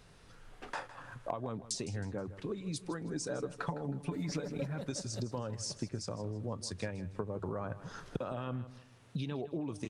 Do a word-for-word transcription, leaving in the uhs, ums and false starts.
I won't sit here and go, please bring this out of Kong, please let me have this as a device, because I'll once again provoke a riot. But, um, you know what, all of